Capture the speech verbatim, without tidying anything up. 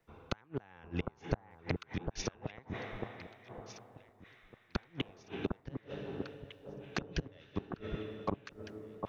Tám là lìa xa việc việc xấu ác. Tám điều sự thích. Kính thưa đại chúng,